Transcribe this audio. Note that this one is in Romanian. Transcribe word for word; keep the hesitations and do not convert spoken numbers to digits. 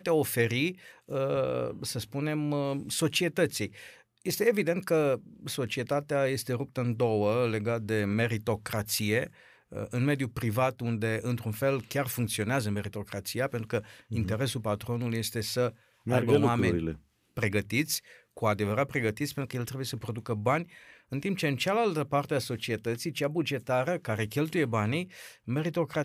te oferi, să spunem, societății. Este evident că societatea este ruptă în două legat de meritocrație, în mediul privat, unde într-un fel chiar funcționează meritocrația, pentru că mm-hmm. interesul patronului este să meargă aibă oameni lucrurile pregătiți, cu adevărat pregătiți, pentru că el trebuie să producă bani, în timp ce în cealaltă parte a societății, cea bugetară, care cheltuie banii, meritocrația